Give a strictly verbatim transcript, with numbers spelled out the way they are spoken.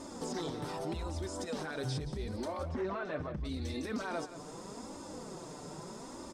Meals we still had a chip in. Raw deal I never been in. Them had us.